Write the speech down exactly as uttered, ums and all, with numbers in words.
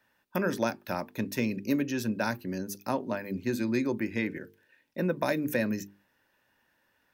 Hunter's laptop contained images and documents outlining his illegal behavior and the Biden family's